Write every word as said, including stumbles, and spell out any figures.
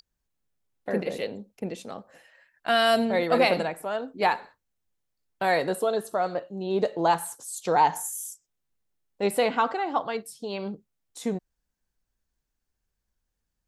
Perfect. Condition, conditional. Um, Are you ready okay. for the next one? Yeah. All right. This one is from Need Less Stress. They say, how can I help my team to